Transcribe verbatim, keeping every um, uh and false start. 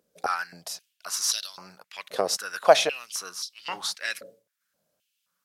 And as I said on a podcast, uh, the question and answers, mm-hmm. most, uh,